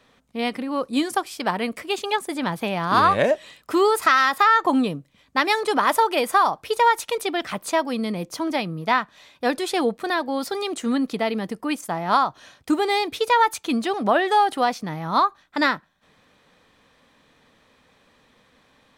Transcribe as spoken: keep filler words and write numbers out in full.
예, 그리고 윤석 씨 말은 크게 신경 쓰지 마세요. 예. 구사사공님. 남양주 마석에서 피자와 치킨집을 같이 하고 있는 애청자입니다. 열두 시에 오픈하고 손님 주문 기다리며 듣고 있어요. 두 분은 피자와 치킨 중 뭘 더 좋아하시나요? 하나,